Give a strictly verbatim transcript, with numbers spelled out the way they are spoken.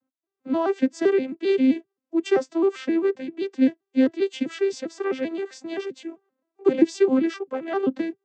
Но офицеры империи, участвовавшие в этой битве и отличившиеся в сражениях с нежитью, были всего лишь упомянуты